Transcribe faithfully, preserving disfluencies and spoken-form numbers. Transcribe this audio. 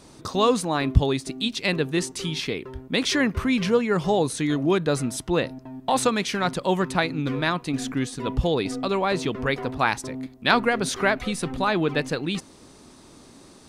Clothesline pulleys to each end of this T-shape. Make sure and pre-drill your holes so your wood doesn't split. Also make sure not to over-tighten the mounting screws to the pulleys, otherwise you'll break the plastic. Now grab a scrap piece of plywood that's at least